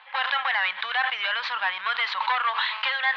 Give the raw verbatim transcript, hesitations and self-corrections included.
Puerto en Buenaventura pidió a los organismos de socorro que durante